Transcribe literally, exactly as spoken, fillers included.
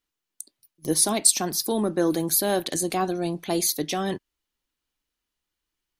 The site's Transformer building served as a gathering place for giant